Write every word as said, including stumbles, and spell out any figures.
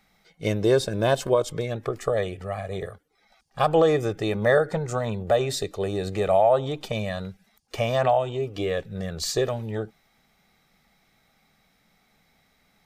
in this, and that's what's being portrayed right here. I believe that the American dream basically is get all you can, can all you get, and then sit on your